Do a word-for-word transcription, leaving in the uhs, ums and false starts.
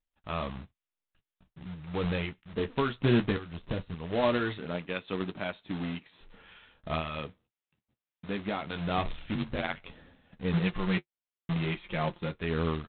Um, when they, they first did it, they were just testing the waters, and I guess over the past two weeks, uh, they've gotten enough feedback and information from the A Scouts that they are